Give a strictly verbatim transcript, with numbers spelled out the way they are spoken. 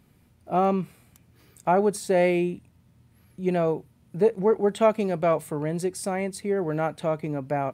Um, I would say, you know, that we're, we're talking about forensic science here. We're not talking about